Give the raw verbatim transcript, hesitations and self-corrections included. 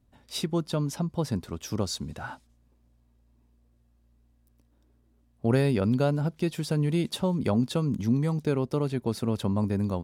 십오 점 삼 퍼센트로 줄었습니다. 올해 연간 합계 출산율이 처음 영 점 육 명대로 떨어질 것으로 전망되는 가운데